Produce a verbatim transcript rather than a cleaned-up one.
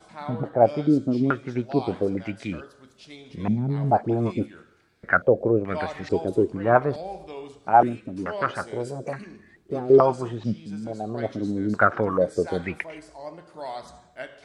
να κρατήσουμε γνωριμίες τη δική του πολιτική. Με ένα μπακλούν εκατό κρούσματα στις εκατό χιλιάδες, άλλοι με διακόσια κρούσματα και άλλα όπως να μην εφαρμοζούν καθόλου αυτό το δίκτυο.